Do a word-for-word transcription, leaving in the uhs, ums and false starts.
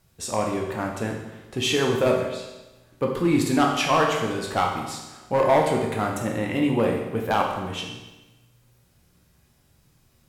this audio content to share with others, but please do not charge for those copies or alter the content in any way without permission.